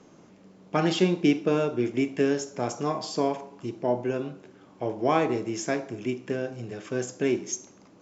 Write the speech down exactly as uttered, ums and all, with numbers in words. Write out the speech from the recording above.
punishing people with litters does not solve the problem of why they decide to litter in the first place